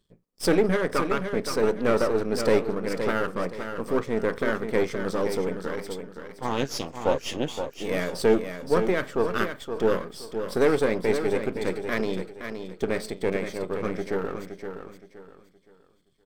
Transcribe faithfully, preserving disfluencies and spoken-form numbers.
So Liam Herrick got back to me to say that no, that was a mistake and we're going to clarify. Unfortunately, their clarification was also incorrect. Oh, that's unfortunate. Yeah, so what the actual act does, so they were saying basically they couldn't take any domestic donation over one hundred euros.